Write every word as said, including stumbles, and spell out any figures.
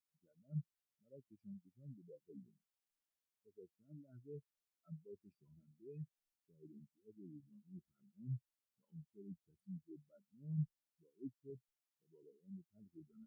کردم مرا کشان کشان به داخل برد. پس از چند لحظه عباس شاهنده صاحب امتیاز روزنامه فرمان و عنصر کثیف و بدنام وارد شد و با لبخند تلخی زننده